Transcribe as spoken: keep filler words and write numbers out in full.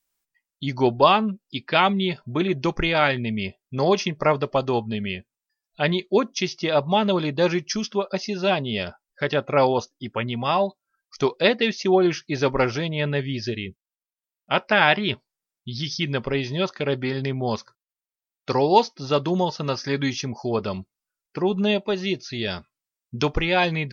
И Гобан, и камни были допреальными, но очень правдоподобными. Они отчасти обманывали даже чувство осязания, хотя Траост и понимал, что это всего лишь изображение на визоре. «Атари!» — ехидно произнес корабельный мозг. Траост задумался над следующим ходом. Трудная позиция. Допреальный